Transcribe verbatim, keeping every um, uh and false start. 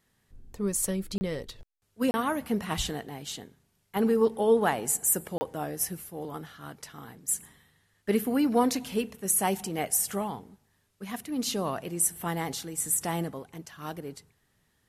through a safety net. We are a compassionate nation, and we will always support those who fall on hard times. But if we want to keep the safety net strong, we have to ensure it is financially sustainable and targeted.